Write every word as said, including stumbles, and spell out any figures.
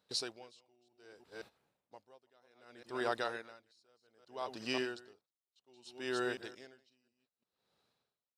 can say one school that, that my brother got here in ninety-three, I got here in ninety-seven, and throughout the years, the school spirit, the energy,